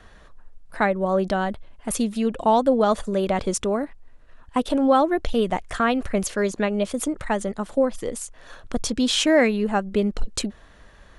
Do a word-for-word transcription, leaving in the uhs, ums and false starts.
cried Wali Dad, as he viewed all the wealth laid at his door. "I can well repay that kind prince for his magnificent present of horses, but to be sure you have been put to